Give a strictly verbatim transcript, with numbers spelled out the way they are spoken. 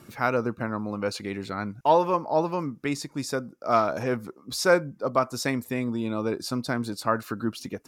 We've had other paranormal investigators on. All of them, all of them basically said, uh, have said about the same thing. You know, that sometimes it's hard for groups to get